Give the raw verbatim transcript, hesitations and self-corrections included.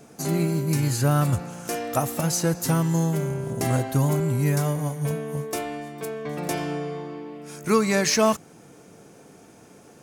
عزیزم قفس تموم دنیا روی شاخ